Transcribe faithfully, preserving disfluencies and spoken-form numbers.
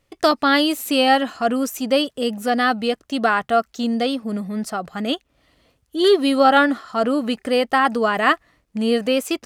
तपाईँ सेयरहरू सिधै एकजना व्यक्तिबाट किन्दै हुनुहुन्छ भने, यी विवरणहरू विक्रेताद्वारा निर्देशित